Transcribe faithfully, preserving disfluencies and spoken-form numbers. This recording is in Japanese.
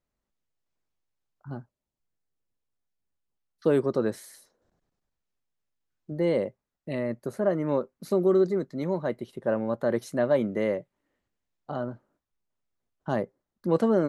はい。そういうことです。で、えっと、さらにもう、そのゴールドジムって日本入ってきてからもまた歴史長いんで、あのはい。もう多分